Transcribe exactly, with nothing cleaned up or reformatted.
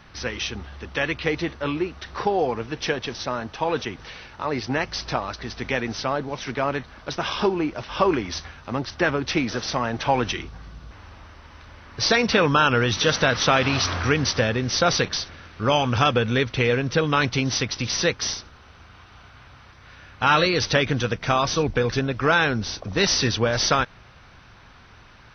the dedicated elite core of the Church of Scientology. Ali's next task is to get inside what's regarded as the Holy of Holies amongst devotees of Scientology. Saint Hill Manor is just outside East Grinstead in Sussex. Ron Hubbard lived here until nineteen sixty-six. Ali is taken to the castle built in the grounds. This is where Scientology